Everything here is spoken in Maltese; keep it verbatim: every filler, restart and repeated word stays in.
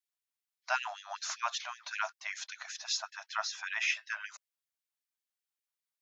Dan huwa mod faċli u interattiv ta' kif tista' titrasferixxi din l-informazzjoni.